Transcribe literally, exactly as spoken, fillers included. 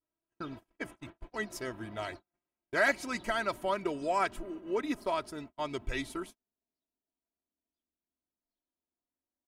fifty points every night. They're actually kind of fun to watch. What are your thoughts on, on the Pacers?